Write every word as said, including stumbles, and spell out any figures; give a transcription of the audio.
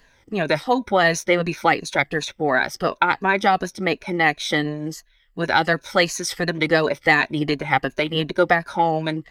you know, the hope was they would be flight instructors for us. But I, my job was to make connections with other places for them to go if that needed to happen. If they needed to go back home and